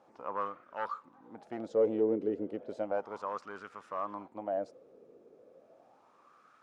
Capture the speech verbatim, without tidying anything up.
Aber auch mit vielen solchen Jugendlichen gibt es ein weiteres Ausleseverfahren und Nummer eins